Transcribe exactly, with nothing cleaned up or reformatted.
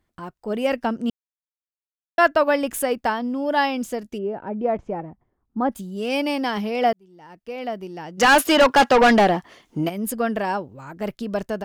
ಆ courier company ಜಾಗಾ ತೊಗೊಳಿಕ್ ಸೈತ ನೂರಾಎಂಟ್ ಸರ್ತಿ ಅಡ್ಯಾಡ್ಸ್ಯಾರ ಮತ್ ಏನೇನ ಹೇಳದಿಲ್ಲಾ ಕೇಳದಿಲ್ಲಾ ಜಾಸ್ತಿ ರೊಕ್ಕಾ ತೊಗೊಂಡಾರ, ನೆನಸ್ಗೊಂಡ್ರ ವಾಕರ್ಕಿ ಬರ್ತದ.